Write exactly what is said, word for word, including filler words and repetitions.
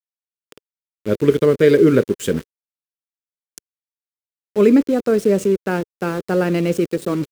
Tuliko tämä teille yllätyksenä? Olimme tietoisia siitä, että tällainen esitys on